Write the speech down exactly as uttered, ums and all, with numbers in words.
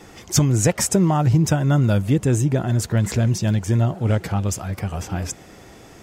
Zum sechsten Mal hintereinander wird der Sieger eines Grand Slams Jannik Sinner oder Carlos Alcaraz heißen.